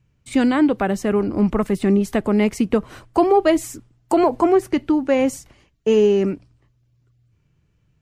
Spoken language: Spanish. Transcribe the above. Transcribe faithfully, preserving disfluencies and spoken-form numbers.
funcionando para ser un, un profesionista con éxito. ¿Cómo ves, cómo, cómo es que tú ves eh,